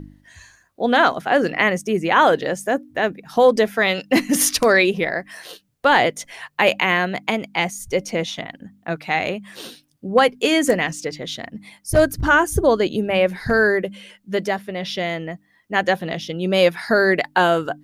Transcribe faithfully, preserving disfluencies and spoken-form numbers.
Well, no, if I was an anesthesiologist, that that'd be a whole different story here. But I am an esthetician, okay? What is an esthetician? So it's possible that you may have heard the definition, not definition, you may have heard of